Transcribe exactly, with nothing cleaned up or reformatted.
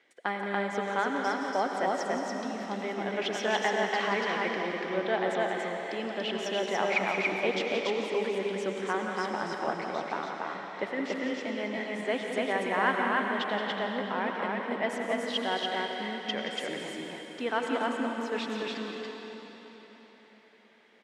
Eine Sopranos-Fortsetzung, die von dem Regisseur Alan Tyler gedreht wurde, also, also dem Regisseur, der auch schon für die H B O-Serie Die Sopranos verantwortlich war. Der Film spielt in den sechziger Jahren in der Stadt Newark im U S-Bundesstaat New Jersey. Die Rassen zwischen